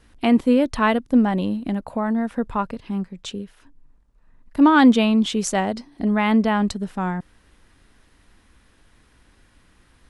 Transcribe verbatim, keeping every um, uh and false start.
Anthea tied up the money in a corner of her pocket handkerchief. "Come on, Jane," she said, and ran down to the farm.